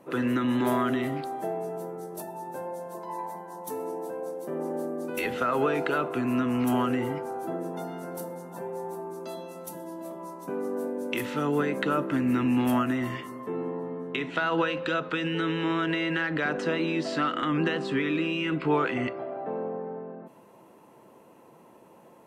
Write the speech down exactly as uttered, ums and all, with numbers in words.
In the morning, if I wake up in the morning, if I wake up in the morning, if I wake up in the morning, I gotta tell you something that's really important.